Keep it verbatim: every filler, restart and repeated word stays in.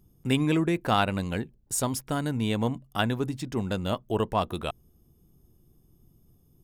നിങ്ങളുടെ കാരണങ്ങൾ സംസ്ഥാന നിയമം അനുവദിച്ചിട്ടുണ്ടെന്ന് ഉറപ്പാക്കുക.